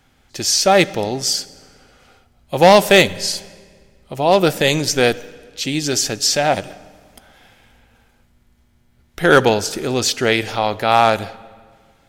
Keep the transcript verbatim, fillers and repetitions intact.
disciples of all things, of all the things that Jesus had said. Parables to illustrate how God